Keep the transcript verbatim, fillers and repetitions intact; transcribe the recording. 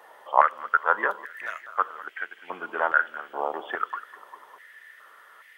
قواعد متتالية فترة لشركة منذ اندلاع الأزمة وروسيا الأوكرانية.